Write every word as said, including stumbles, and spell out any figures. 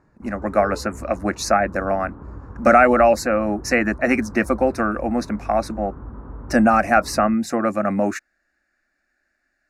you know, regardless of, of which side they're on. But I would also say that I think it's difficult or almost impossible to not have some sort of an emotion